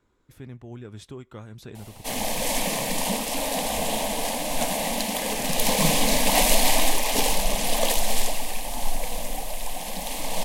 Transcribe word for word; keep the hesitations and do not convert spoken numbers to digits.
finde en bolig, og hvis du ikke gør, jamen, så ender du på